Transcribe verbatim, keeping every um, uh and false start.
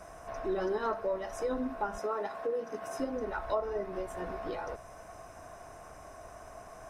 La nueva población pasó a la jurisdicción de la Orden de Santiago.